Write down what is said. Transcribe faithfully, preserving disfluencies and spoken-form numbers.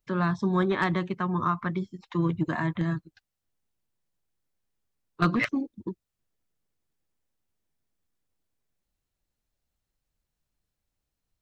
Itulah semuanya ada, kita mau apa di situ juga ada gitu. Bagus sih.